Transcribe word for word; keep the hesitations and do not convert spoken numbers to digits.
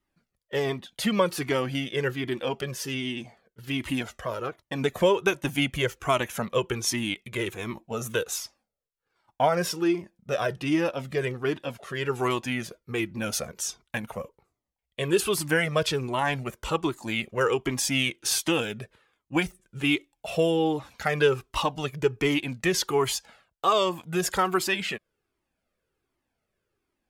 And two months ago, he interviewed an OpenSea V P of product. And the quote that the V P of product from OpenSea gave him was this: "Honestly, the idea of getting rid of creative royalties made no sense," end quote. And this was very much in line with publicly where OpenSea stood with the whole kind of public debate and discourse of this conversation.